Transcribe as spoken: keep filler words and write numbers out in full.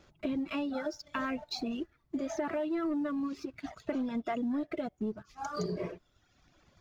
En ellos, Archie desarrolla una música experimental muy creativa.